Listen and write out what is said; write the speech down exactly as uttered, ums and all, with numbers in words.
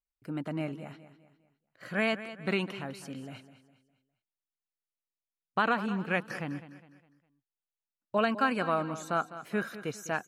Gret Brinkhausille. Parahin Gretchen. Olen karjavaunussa Fyhtissä